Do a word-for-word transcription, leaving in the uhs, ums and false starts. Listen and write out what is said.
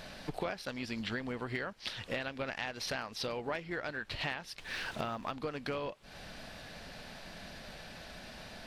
request. I'm using Dreamweaver here, and I'm going to add a sound. So right here under task, um, I'm going to go